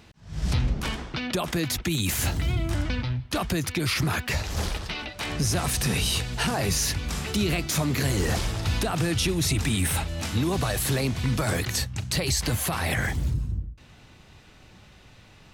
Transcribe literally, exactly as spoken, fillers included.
Doppelt Beef. Doppelt Geschmack. Saftig, heiß, direkt vom Grill. Double Juicy Beef. Nur bei Flamed and Burked. Taste the fire.